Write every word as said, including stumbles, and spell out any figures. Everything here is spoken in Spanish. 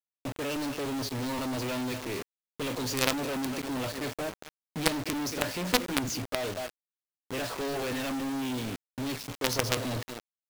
que realmente era una señora más grande que, que la consideramos realmente como la jefa, y aunque nuestra jefa principal era joven, era muy, muy exitosa, o sea, como que